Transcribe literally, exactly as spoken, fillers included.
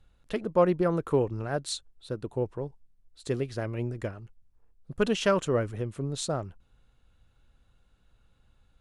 "Take the body beyond the cordon, lads," said the corporal, still examining the gun, "and put a shelter over him from the sun."